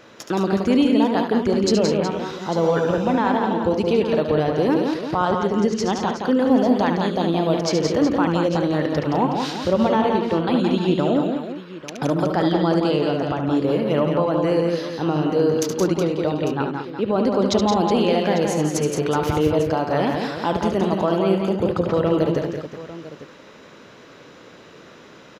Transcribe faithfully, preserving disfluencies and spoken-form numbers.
நமக்கு திரியுதுன்னா டக்குன்னு தெரிஞ்சிடும் இல்லையா, அதை ரொம்ப நேரம் நம்ம கொதிக்க விட்டுறக்கூடாது. பால் திரிஞ்சிருச்சுன்னா டக்குன்னு வந்து தண்ணி தனியாக வடித்து எடுத்து அந்த பன்னீரை தனியாக எடுத்துடணும். ரொம்ப நேரம் விட்டோம்னா இறுகிடும், ரொம்ப கல் மாதிரி ஆகிடும் அந்த பன்னீர், ரொம்ப வந்து நம்ம வந்து கொதிக்க வைக்கிறோம் அப்படின்னா. இப்போ வந்து கொஞ்சமாக வந்து ஏலக்காய் எசன்ஸ் சேர்த்துக்கலாம் ஃப்ளேவருக்காக. அடுத்தது நம்ம குழந்தைங்களுக்கும் கொடுக்க போகிறோங்கிறது